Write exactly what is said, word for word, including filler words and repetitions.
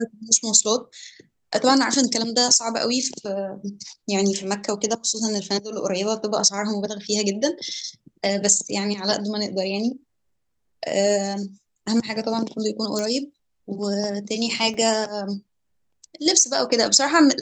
مش مواصلات. طبعا عارفه ان الكلام ده صعب قوي في يعني في مكه وكده، خصوصا ان الفنادق القريبه بتبقى اسعارها مبالغ فيها جدا. آه، بس يعني على قد ما نقدر يعني. آه، اهم حاجه طبعا الفندق يكون قريب. وتاني حاجه اللبس بقى وكده بصراحه.